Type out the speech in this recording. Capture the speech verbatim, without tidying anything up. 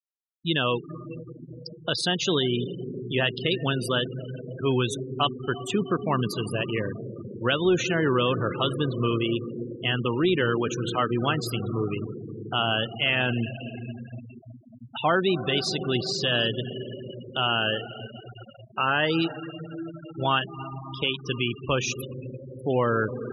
you know, essentially you had Kate Winslet, who was up for two performances that year. Revolutionary Road, her husband's movie, and The Reader, which was Harvey Weinstein's movie. Uh, and Harvey basically said, uh, I want Kate to be pushed for